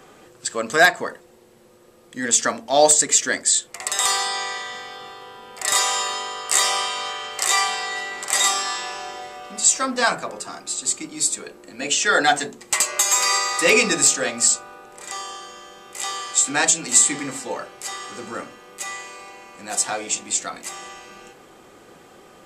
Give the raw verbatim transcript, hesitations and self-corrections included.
Let's go ahead and play that chord. You're going to strum all six strings. And just strum down a couple times. Just get used to it. And make sure not to dig into the strings. Just imagine that you're sweeping the floor with a broom. And that's how you should be strumming.